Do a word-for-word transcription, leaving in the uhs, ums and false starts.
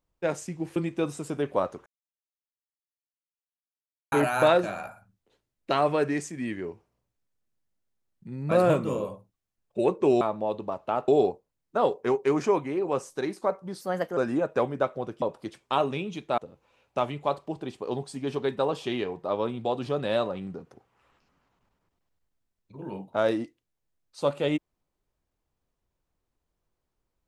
G T A cinco foi o Nintendo sessenta e quatro. Caraca. Quase... Tava nesse nível. Mano, mas rodou. Rodou. A modo batata. Oh, não, eu, eu joguei umas três, quatro missões daquilo ali até eu me dar conta que, ó, porque, tipo, além de estar. Tá, tava em quatro por três. Tipo, eu não conseguia jogar em tela cheia. Eu tava em modo janela ainda, pô. Louco. Aí. Só que aí.